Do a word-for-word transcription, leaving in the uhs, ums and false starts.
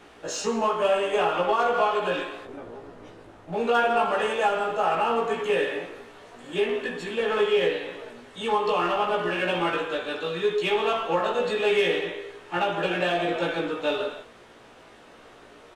ಶಿವಮೊಗ್ಗಗೆ ಹಲವಾರು ಭಾಗದಲ್ಲಿ ಮುಂಗಾರಿನ ಮಳೆಯಲ್ಲಿ ಆದಂತಹ ಅನಾಹುತಕ್ಕೆ ಎಂಟು ಜಿಲ್ಲೆಗಳಿಗೆ ಈ ಒಂದು ಹಣವನ್ನು ಬಿಡುಗಡೆ ಮಾಡಿರ್ತಕ್ಕಂಥದ್ದು. ಇದು ಕೇವಲ ಕೊಡಗು ಜಿಲ್ಲೆಗೆ ಹಣ ಬಿಡುಗಡೆ ಆಗಿರ್ತಕ್ಕಂಥದ್ದಲ್ಲ.